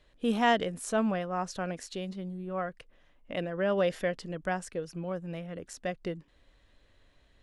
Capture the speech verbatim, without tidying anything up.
He had in some way lost on exchange in New York, and the railway fare to Nebraska was more than they had expected.